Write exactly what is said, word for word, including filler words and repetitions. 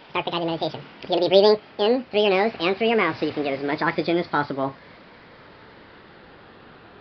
That's the guided meditation. You're going to be breathing in through your nose and through your mouth so you can get as much oxygen as possible.